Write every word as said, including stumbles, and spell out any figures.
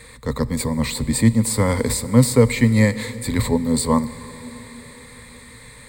Как отметила наша собеседница, эс эм эс-сообщения, телефонные звонки.